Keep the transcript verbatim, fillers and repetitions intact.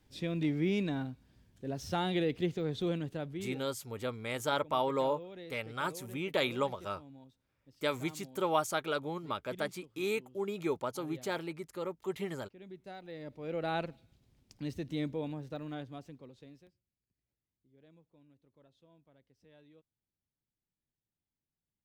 divina de la sangre de Cristo Jesús en nuestras vidas. जिनस म्हज्या मेजार Paulo तेन्नाच wheat आयिल्लो म्हाका. त्या विचित्र वासाक लागून म्हाका ताची एक उंडी घेवपाचो विचार लेगीत करप कठीण जालें. En este tiempo vamos a estar una vez más en Colosenses y oremos con nuestro corazón para que sea Dios